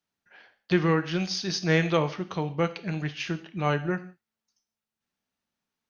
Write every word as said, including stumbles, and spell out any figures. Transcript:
Divergence is named after Kullback and Richard Leibler.